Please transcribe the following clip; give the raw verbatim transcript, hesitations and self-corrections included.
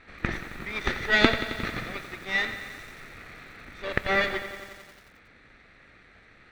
Beef trout, once again. So far, we